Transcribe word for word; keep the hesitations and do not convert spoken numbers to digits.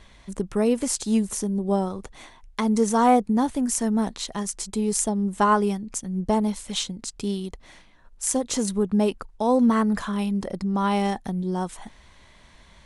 the bravest youths in the world, and desired nothing so much as to do some valiant and beneficent deed, such as would make all mankind admire and love him.